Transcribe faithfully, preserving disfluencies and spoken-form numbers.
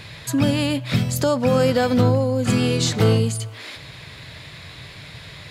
Ми з тобою давно зійшлись.